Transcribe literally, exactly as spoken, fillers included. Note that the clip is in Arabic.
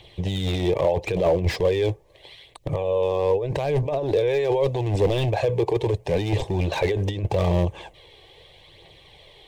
دي اقعد كده اعوم شوية. آه وانت عارف بقى القراية برضه من زمان بحب كتب التاريخ والحاجات دي. انت